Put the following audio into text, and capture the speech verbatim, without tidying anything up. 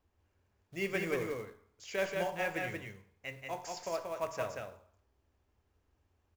Niven Road, Strathmore Avenue, and Oxford Hotel.